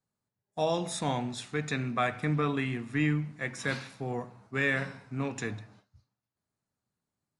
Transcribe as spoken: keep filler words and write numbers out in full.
All songs written by Kimberley Rew except for where noted.